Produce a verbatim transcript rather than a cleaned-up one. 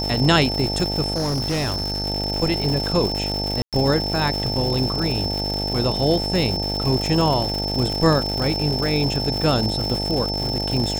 At night, they took the form down, put it in a coach, and bore it back to Bowling Green, where the whole thing, coach and all, was burnt right in range of the guns of the fort where the king's